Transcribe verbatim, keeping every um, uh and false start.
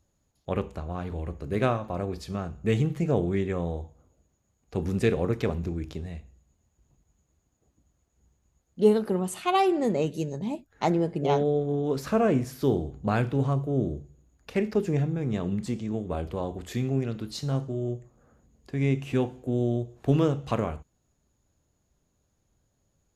어렵다. 와, 이거 어렵다. 내가 말하고 있지만 내 힌트가 오히려 더 문제를 어렵게 만들고 있긴 해. 얘가 그러면 살아있는 애기는 해? 아니면 그냥 어, 살아있어. 말도 하고, 캐릭터 중에 한 명이야. 움직이고, 말도 하고, 주인공이랑도 친하고, 되게 귀엽고, 보면 바로 알